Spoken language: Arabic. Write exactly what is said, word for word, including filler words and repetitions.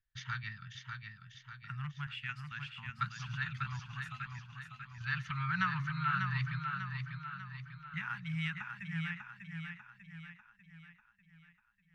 مش حاجة مش حاجة مش حاجة هنروح ماشي يا اسطى قشطة بس زي الفل زي الفل ما بينها وما بيننا زي كده زي كده يعني هي تعدي هي تعدي هي